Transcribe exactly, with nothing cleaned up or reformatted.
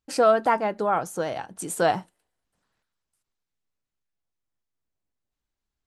时候大概多少岁呀？几岁？